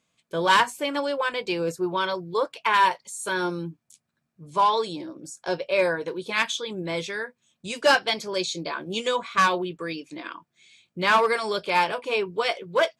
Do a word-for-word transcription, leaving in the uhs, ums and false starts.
The last thing that we want to do is we want to look at some volumes of air that we can actually measure. You've got ventilation down. You know how we breathe now. Now we're going to look at, okay, what, what